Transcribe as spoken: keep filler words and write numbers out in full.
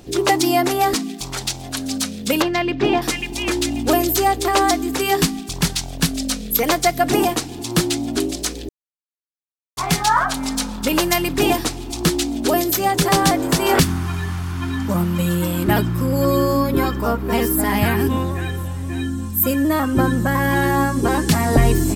Chica mía mía, Belina lipia, Wenzia tajadithia, Senataka pia, Belina lipia, Wenzia tajadithia. Wambie nakunywa kwa pesa yangu, sina mbambamba my life.